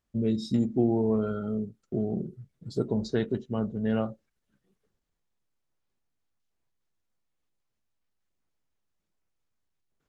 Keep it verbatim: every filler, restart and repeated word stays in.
Merci pour, euh, pour ce conseil que tu m'as donné là.